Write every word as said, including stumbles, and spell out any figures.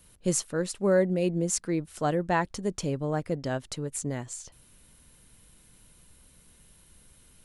His first word made Miss Greeb flutter back to the table like a dove to its nest.